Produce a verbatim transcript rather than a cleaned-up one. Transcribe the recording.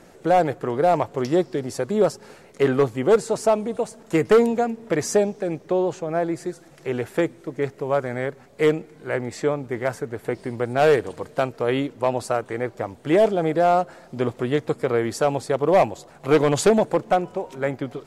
planes, programas, proyectos, iniciativas en los diversos ámbitos que tengan presente en todo su análisis el efecto que esto va a tener en la emisión de gases de efecto invernadero. Por tanto, ahí vamos a tener que ampliar la mirada de los proyectos que revisamos y aprobamos. Reconocemos, por tanto, la, institu-